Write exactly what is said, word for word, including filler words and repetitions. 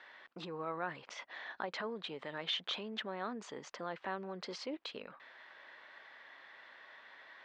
You were right. I told you that I should change my answers till I found one to suit you.